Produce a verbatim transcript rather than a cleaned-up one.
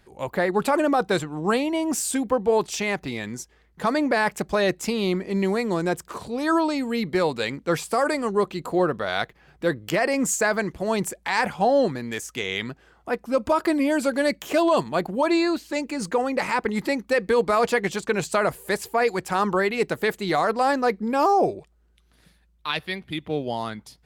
Okay, we're talking about the reigning Super Bowl champions coming back to play a team in New England that's clearly rebuilding. They're starting a rookie quarterback. They're getting seven points at home in this game. Like, the Buccaneers are going to kill them. Like, what do you think is going to happen? You think that Bill Belichick is just going to start a fist fight with Tom Brady at the fifty-yard line? Like, no. I think people want